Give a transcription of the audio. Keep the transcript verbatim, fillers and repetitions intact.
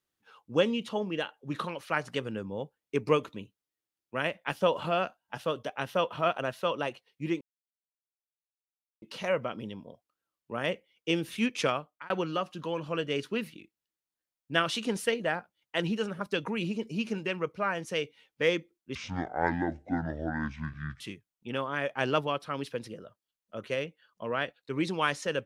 When you told me that we can't fly together no more, it broke me, right? I felt hurt. I felt that I felt hurt, and I felt like you didn't care about me anymore, right? In future, I would love to go on holidays with you. Now she can say that, and he doesn't have to agree. He can he can then reply and say, babe, listen, I love going on holidays with you too. You know, I, I love our time we spend together. Okay, all right. The reason why I said